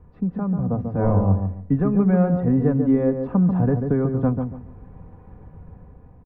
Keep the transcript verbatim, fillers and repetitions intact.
칭찬받았어요. 이 정도면 제니잔디에 참 잘했어요 도장.